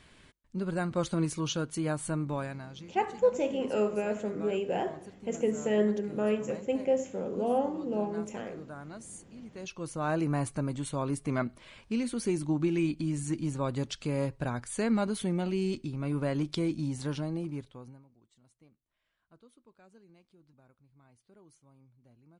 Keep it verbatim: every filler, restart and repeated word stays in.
Dobar dan, poštovani slušalci, ja sam Bojana. Capital taking over from labor has concerned the minds of thinkers for a long, long time. Ili teško osvajali mesta među solistima, ili su se izgubili iz izvođačke prakse, mada su imali i imaju velike i izražajne i virtuozne mogućnosti. A to su pokazali neki od baroknih majstora u svojim delima